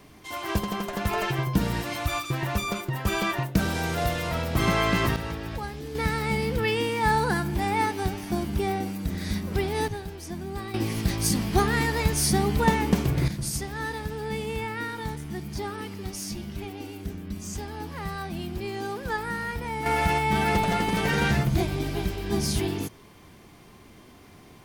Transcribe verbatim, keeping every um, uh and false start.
Streets